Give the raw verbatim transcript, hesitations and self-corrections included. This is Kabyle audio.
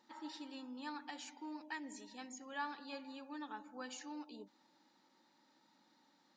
tikli-nni acku am zik am tura, yal yiwen ɣef wacu yewweḍ.